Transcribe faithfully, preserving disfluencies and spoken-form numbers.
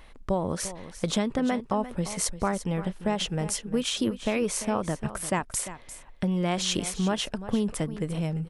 balls, a gentleman offers his partner refreshments which he very seldom accepts, unless she is much acquainted with him.